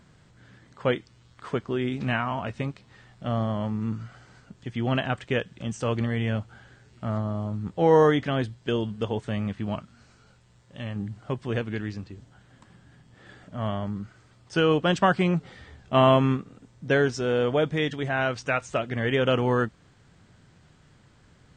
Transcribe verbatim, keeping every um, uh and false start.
quite quickly now, I think. Um, if you want an apt-get, install GNU-Radio. Um, or you can always build the whole thing if you want. And hopefully have a good reason to. Um, so benchmarking, um, there's a web page we have, stats dot G N U Radio dot org.